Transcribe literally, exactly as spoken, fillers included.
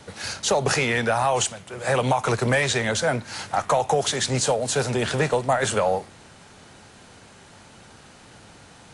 Zo begin je in de house met hele makkelijke meezingers. En nou, Carl Cox is niet zo ontzettend ingewikkeld, maar is wel